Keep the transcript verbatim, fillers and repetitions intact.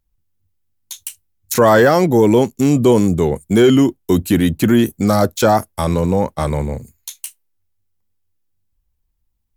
Trayangulu ndụ ndụ n'elu okirikiri na-acha anụnụ anụnụ.